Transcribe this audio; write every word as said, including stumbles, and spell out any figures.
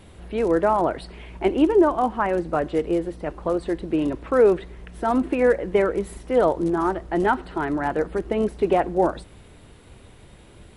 fewer dollars. And even though Ohio's budget is a step closer to being approved, some fear there is still not enough time, rather, for things to get worse.